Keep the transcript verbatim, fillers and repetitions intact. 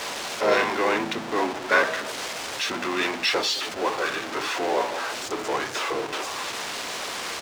I'm going to go back to doing just what I did before the boy throat.